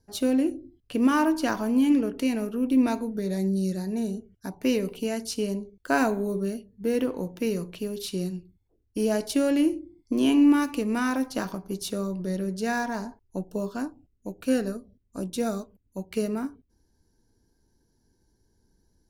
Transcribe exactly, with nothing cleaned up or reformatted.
Actually kimaro cako nying lutino rudi ma gubedo anyira ni apio ki acen ka awobe bedo opio ki ocen. I actually nying ma kimaro cako pi co obedo Ojara, Opoka, Okelo, Ojok, Okema.